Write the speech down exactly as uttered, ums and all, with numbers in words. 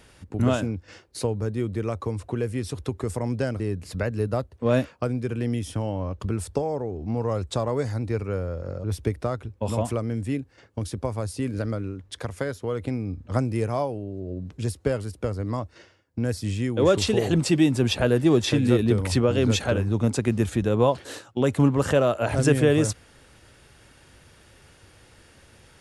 باش تصوب هذه ودير لاكوم في كل فيل سورتو كو في رمضان تبعد لي دات غادي ندير ليميسيون قبل الفطور ومورا التراويح ندير لو سبيكتاكل دونك في لا ميم فيل دونك سي با فاسيل زعما التكرفيص ولكن غنديرها وجيسبيغ جيسبيغ زعما الناس يجيو وهذا الشيء اللي حلمتي به انت بشحال هذه وهذا الشيء اللي كنتي باغي بشحال هذه دوك انت كدير فيه دابا. الله يكمل بالخير حمزه فارس.